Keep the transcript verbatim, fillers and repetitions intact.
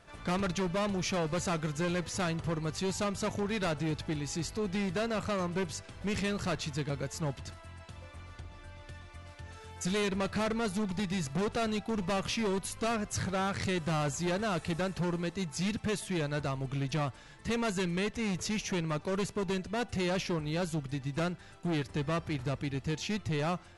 გამარჯობა, მუშაობას აგრძელებს საინფორმაციო სამსახური რადიო თბილისის სტუდიიდან ახალ ამბებს მიხეილ ხაჩიძე გაგაცნობთ. ძლიერმა ქარმა ზუგდიდის ბოტანიკურ ბაღში ოცდაცხრა ხე დააზიანა, აქედან თორმეტი ძირფესვიანად ამოგლიჯა. თემაზე მეტი იცის ჩვენმა კორესპონდენტმა თეა შონია ზუგდიდიდან, გვერდება პირდაპირ ეთერში. თეა,